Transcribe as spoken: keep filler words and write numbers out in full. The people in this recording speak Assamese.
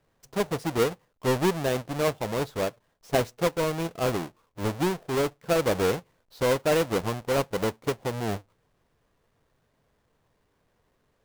স্বাস্থ্য সচিবে কোভিড নাইণ্টিনৰ সময়ছোৱাত স্বাস্থ্যকৰ্মী আৰু ৰোগীৰ সুৰক্ষাৰ বাবে চৰকাৰে গ্ৰহণ কৰা পদক্ষেপসমূহ